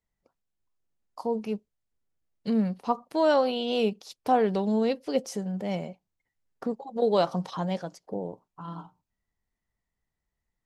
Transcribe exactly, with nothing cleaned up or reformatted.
거기, 음, 박보영이 기타를 너무 예쁘게 치는데, 그거 보고 약간 반해가지고, 아,